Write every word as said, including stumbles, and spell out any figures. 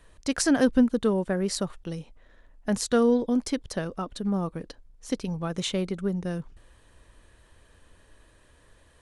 Dixon opened the door very softly, and stole on tiptoe up to Margaret, sitting by the shaded window.